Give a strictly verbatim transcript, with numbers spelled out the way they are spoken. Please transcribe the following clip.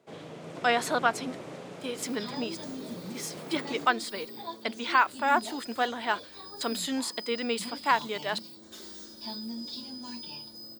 Og jeg sad bare og tænkte, det er simpelthen det mest, det er virkelig åndssvagt, at vi har fyrre tusind forældre her, som synes, at det er det mest forfærdelige af deres